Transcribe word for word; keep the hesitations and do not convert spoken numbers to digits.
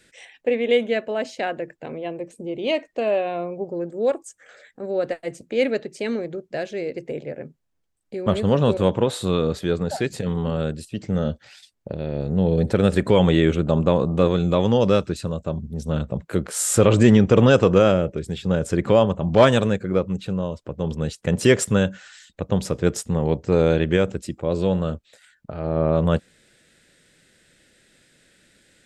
привилегия площадок, там, Яндекс.Директ, Google AdWords, вот, а теперь в эту тему идут даже ритейлеры. Маш, ну можно вот вопрос, связанный да. с этим, действительно, ну, интернет-реклама ей уже там довольно давно, да, то есть она там, не знаю, там, как с рождения интернета, да, то есть начинается реклама, там, баннерная когда-то начиналась, потом, значит, контекстная, потом, соответственно, вот ребята типа Озона начали